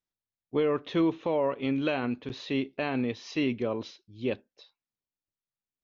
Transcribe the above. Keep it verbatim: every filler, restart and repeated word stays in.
We're too far inland to see any seagulls yet.